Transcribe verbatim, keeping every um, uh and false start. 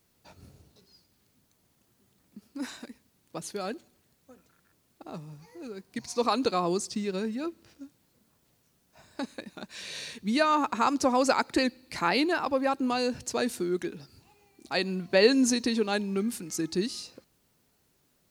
Was für ein? Ah, gibt es noch andere Haustiere hier? Wir haben zu Hause aktuell keine, aber wir hatten mal zwei Vögel. Einen Wellensittich und einen Nymphensittich.